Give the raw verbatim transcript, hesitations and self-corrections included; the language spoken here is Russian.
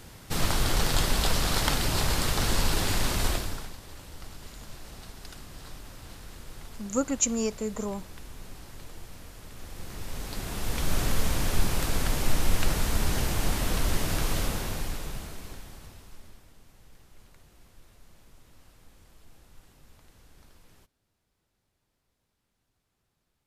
Выключи мне эту игру.